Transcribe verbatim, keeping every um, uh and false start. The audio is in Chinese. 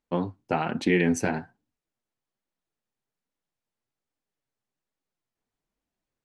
嗯，打职业联赛。